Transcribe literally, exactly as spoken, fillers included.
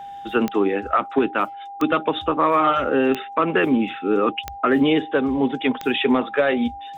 prezentuje, a płyta. Płyta powstawała w pandemii, ale nie jestem muzykiem, który się mazga i